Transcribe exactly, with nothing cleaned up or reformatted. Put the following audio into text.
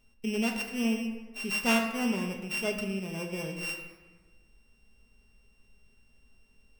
In the next room, she stopped for a moment and said to me in a low voice,